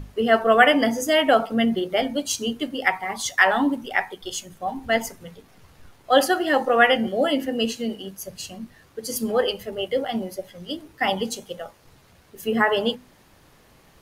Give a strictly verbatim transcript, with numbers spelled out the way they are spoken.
We have provided necessary document detail which need to be attached along with the application form while submitting. Also, we have provided more information in each section, which is more informative and user friendly. Kindly check it out. If you have any